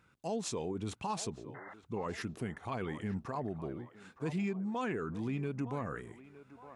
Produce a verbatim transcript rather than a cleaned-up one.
Also, it is possible, though I should think highly improbable, that he admired Lina Dubarry.